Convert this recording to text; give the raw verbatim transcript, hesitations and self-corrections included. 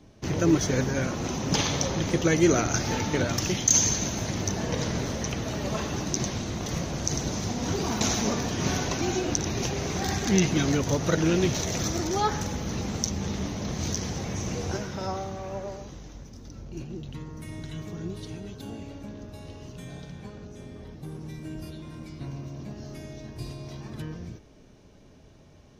Kita masih ada dikit lagi lah kira-kira. Oke. Ih, ngambil koper dulu nih.